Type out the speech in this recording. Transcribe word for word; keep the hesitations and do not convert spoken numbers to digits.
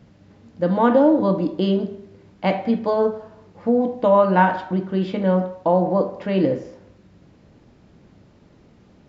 the model will be aimed at people who tow large recreational or work trailers